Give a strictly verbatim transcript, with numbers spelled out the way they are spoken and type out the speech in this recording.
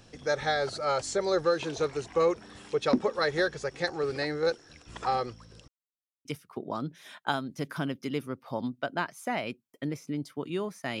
that has uh, similar versions of this boat, which I'll put right here because I can't remember the name of it. Um, difficult one um, to kind of deliver upon. But that said, and listening to what you're saying,